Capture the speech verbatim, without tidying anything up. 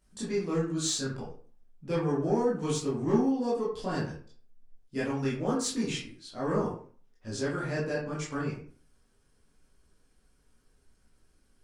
to be learned was simple. The reward was the rule of a planet. Yet only one species, our own, has ever had that much brain.